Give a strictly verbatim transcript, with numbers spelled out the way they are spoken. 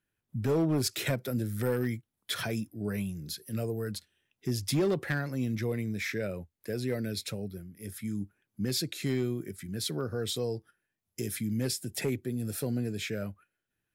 Bill was kept under very tight reins. In other words, his deal apparently in joining the show, Desi Arnaz told him, if you miss a cue, if you miss a rehearsal, if you miss the taping and the filming of the show,